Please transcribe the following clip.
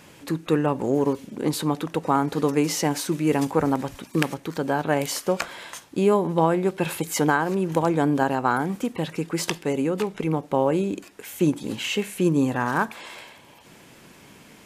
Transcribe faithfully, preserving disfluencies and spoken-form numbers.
tutto il lavoro, insomma tutto quanto, dovesse subire ancora una battuta, una battuta d'arresto, io voglio perfezionarmi, voglio andare avanti, perché questo periodo prima o poi finisce, finirà,